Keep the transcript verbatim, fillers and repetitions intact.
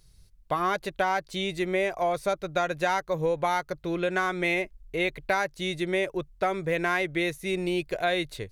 पाँचटा चीजमे औसत दर्जाक होबाक तुलनामे एकटा चीजमे उत्तम भेनाइ बेसी नीक अछि।